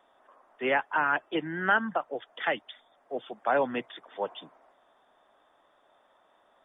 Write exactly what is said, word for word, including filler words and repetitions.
there are a number of types of biometric voting.